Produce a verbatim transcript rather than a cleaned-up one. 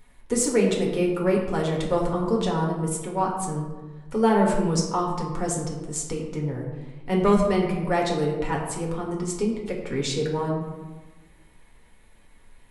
This arrangement gave great pleasure to both Uncle John and Mister Watson, the latter of whom was often present at the state dinner, and both men congratulated Patsy upon the distinct victory she had won.